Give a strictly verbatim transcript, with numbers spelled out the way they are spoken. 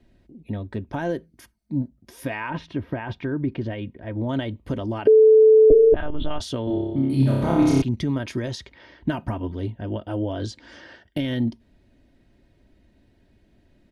you know, good pilot fast or faster because I, I one, I put a lot of, I was also, you know, probably taking too much risk. Not probably, I, I was. And